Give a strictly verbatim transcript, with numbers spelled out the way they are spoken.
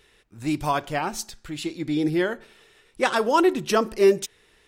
the podcast. Appreciate you being here. Yeah, I wanted to jump into